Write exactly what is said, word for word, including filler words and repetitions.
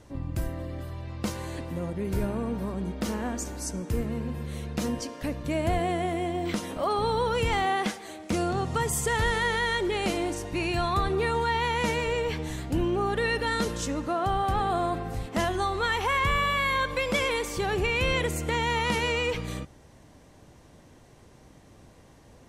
너를 영원히 가슴 속에 간직할게. Oh yeah, goodbye sadness, be on your way. 눈물을 감추고 hello my happiness, you're here to stay.